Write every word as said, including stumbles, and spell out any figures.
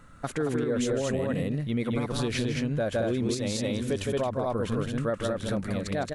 After, After we are sworn in, in, you make a proposition that William Hussein is fit for the proper person to represent the company as captain.